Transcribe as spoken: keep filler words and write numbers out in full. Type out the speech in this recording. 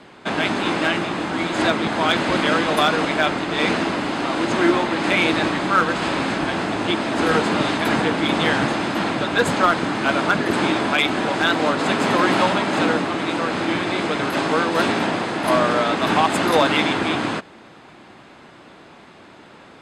nineteen ninety-three seventy-five foot aerial ladder we have today, uh, which we will retain and refurbish and keep in service for another ten or fifteen years. But this truck, at one hundred feet of height, will handle our six-story buildings that are coming into our community, whether it's Berwick or uh, the hospital at eighty feet.